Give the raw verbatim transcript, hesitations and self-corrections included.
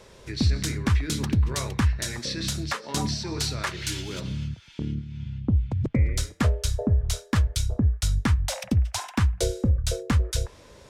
is simply a refusal to grow, an insistence on suicide, if you will.